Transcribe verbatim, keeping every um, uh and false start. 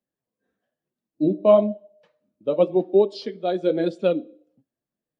Upam, da vas bo pot še kdaj zanesla